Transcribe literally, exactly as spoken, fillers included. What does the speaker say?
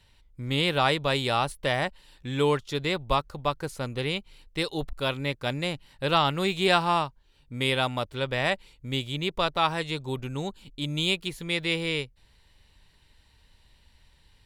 में राही-बाही आस्तै लोड़चदे बक्ख-बक्ख संदरें ते उपकरणें कन्नै र्‌हान होई गेआ हा। मेरा मतलब ऐ, मिगी नेईं पता हा जे गुडनूं इन्नियें किसमें दे हे!